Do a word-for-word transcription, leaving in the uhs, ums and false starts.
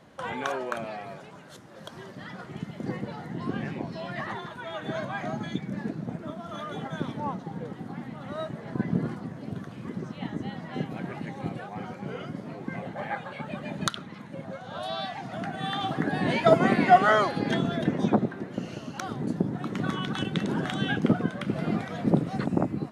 I know, uh... Go, Rudy, go, Rudy!